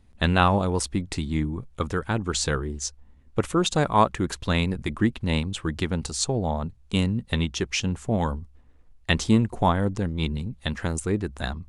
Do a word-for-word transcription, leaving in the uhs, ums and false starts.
And now I will speak to you of their adversaries. But first I ought to explain that the Greek names were given to Solon in an Egyptian form, and he inquired their meaning and translated them.